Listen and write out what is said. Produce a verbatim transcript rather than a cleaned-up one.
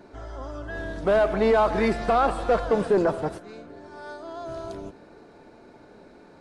मैं अपनी आखिरी सांस तक तुमसे नफरत